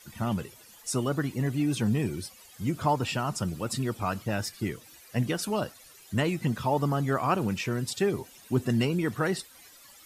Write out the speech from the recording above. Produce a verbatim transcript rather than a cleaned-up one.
or comedy, celebrity interviews, or news, you call the shots on what's in your podcast queue. And guess what? Now you can call them on your auto insurance too with the Name Your Price